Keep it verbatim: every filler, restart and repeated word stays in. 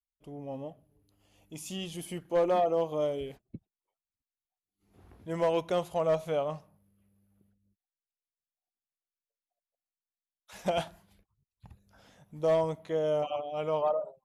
tout moment. Et si je suis pas là, alors euh, les Marocains feront l'affaire, hein. Donc, euh, alors,